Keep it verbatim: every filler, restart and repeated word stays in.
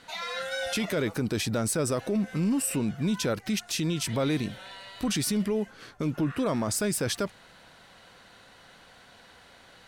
Cei care cântă și dansează acum nu sunt nici artiști și nici balerini. Pur și simplu, în cultura Masai se așteaptă